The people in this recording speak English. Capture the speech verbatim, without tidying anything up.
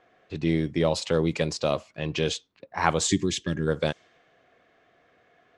to do the All-Star Weekend stuff and just have a super spreader event.